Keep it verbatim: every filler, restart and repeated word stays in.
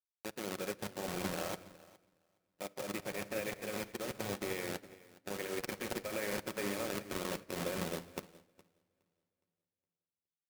Estos doctores están como muy nada. A diferencia del exterior nacional, como que, como que la visión principal de eventos te lleva a